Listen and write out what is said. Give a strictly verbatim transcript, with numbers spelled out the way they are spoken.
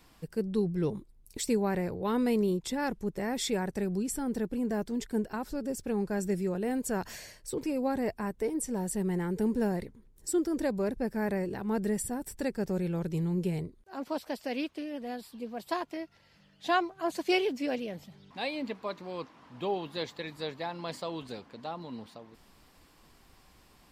decât dublu. Știu oare oamenii ce ar putea și ar trebui să întreprindă atunci când află despre un caz de violență? Sunt ei oare atenți la asemenea întâmplări? Sunt întrebări pe care le-am adresat trecătorilor din Ungheni. Am fost căsătorită, dar divorțată și am, am suferit violență. Înainte, poate douăzeci treizeci de ani mai s-auză, că da, mă, nu s-auză.